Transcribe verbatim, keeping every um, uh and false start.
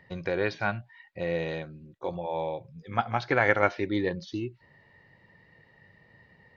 me interesan, eh, como, má- más que la guerra civil en sí,